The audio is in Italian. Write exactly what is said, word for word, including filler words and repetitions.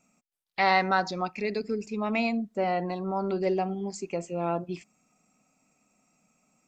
Eh, immagino, ma credo che ultimamente nel mondo della musica sia difficile